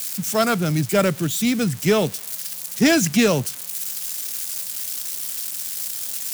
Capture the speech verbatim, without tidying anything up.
in front of him. He's got to perceive his guilt, his guilt.